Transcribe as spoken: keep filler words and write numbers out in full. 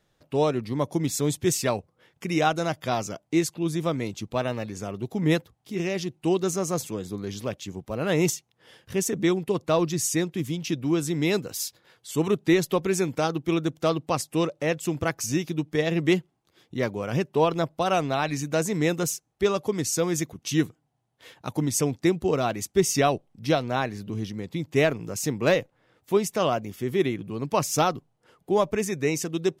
de uma comissão especial, criada na Casa exclusivamente para analisar o documento que rege todas as ações do Legislativo paranaense, recebeu um total de cento e vinte e duas emendas sobre o texto apresentado pelo deputado pastor Edson Praxic, do P R B, e agora retorna para análise das emendas pela Comissão Executiva. A Comissão Temporária Especial de Análise do Regimento Interno da Assembleia foi instalada em fevereiro do ano passado, com a presidência do deputado